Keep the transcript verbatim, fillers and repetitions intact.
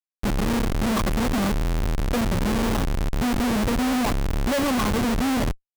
เป็น